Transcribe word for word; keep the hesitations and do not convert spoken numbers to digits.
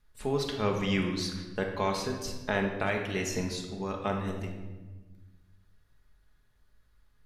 forced her views that corsets and tight lacings were unhealthy.